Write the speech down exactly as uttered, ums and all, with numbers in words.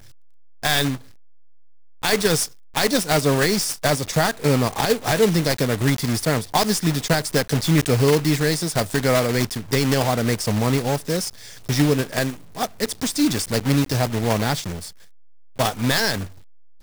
And I just, I just as a race, as a track owner, I, I don't think I can agree to these terms. Obviously, the tracks that continue to hold these races have figured out a way to, they know how to make some money off this, because you wouldn't, and it's prestigious. Like, we need to have the World Nationals. But man,